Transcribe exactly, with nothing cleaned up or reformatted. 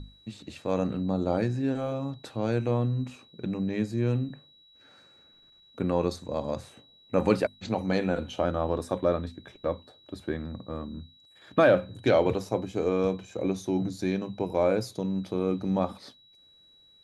Ich, ich war dann in Malaysia, Thailand, Indonesien. Genau, das war's. Da wollte ich eigentlich noch Mainland China, aber das hat leider nicht geklappt. Deswegen, ähm, naja, ja, aber das habe ich, äh, hab ich alles so gesehen und bereist und äh, gemacht.